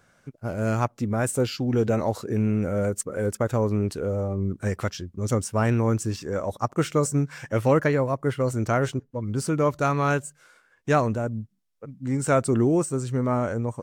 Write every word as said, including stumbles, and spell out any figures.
äh, habe die Meisterschule dann auch in äh, zweitausend, äh, Quatsch, neunzehnhundertzweiundneunzig äh, auch abgeschlossen, erfolgreich auch abgeschlossen, in Tagesschule in Düsseldorf damals. Ja, und da ging es halt so los, dass ich mir mal noch